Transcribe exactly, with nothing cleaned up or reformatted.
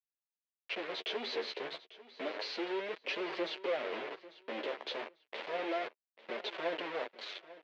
She has two sisters, Maxine Childress Brown and Doctor Carla Matilda Watts.